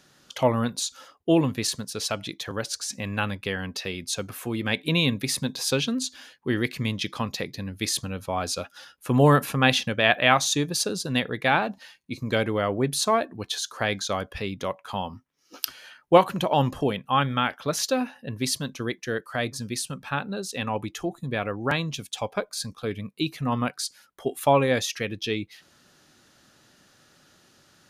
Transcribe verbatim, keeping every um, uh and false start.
tolerance. All investments are subject to risks and none are guaranteed. So before you make any investment decisions, we recommend you contact an investment advisor. For more information about our services in that regard, you can go to our website, which is craigs I P dot com. Welcome to On Point. I'm Mark Lister, Investment Director at Craigs Investment Partners, and I'll be talking about a range of topics, including economics, portfolio strategy,